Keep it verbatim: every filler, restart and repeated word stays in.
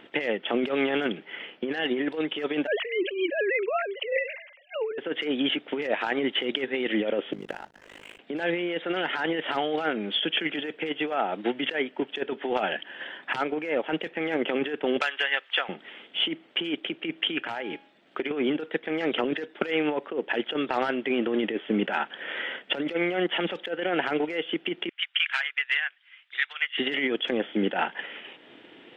정경련은 이날 일본 기업인 에서 제이십구 회 한일 재개회의를 열었습니다. 이날 회의에서는 한일 상호 간 수출 규제 폐지와 무비자 입국 제도 부활, 한국의 환태평양 경제 동반자 협정 씨피티피피 가입, 그리고 인도태평양 경제 프레임워크 발전 방안 등이 논의됐습니다. 전경련 참석자들은 한국의 씨피티피피 가입에 대한 일본의 지지를 요청했습니다.